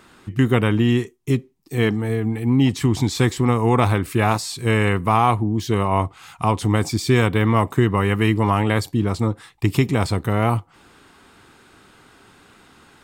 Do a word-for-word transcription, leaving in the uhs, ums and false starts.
Vi bygger der lige et ni tusind seks hundrede otteoghalvfjerds øh, varehuse og automatiserer dem og køber, jeg ved ikke hvor mange lastbiler og sådan noget. Det kan ikke lade sig gøre.